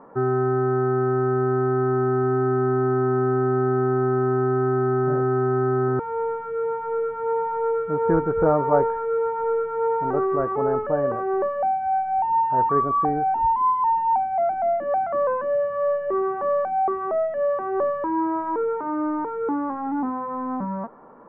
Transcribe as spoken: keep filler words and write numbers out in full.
Let's see what this sounds like and looks like when I'm playing it. High frequencies.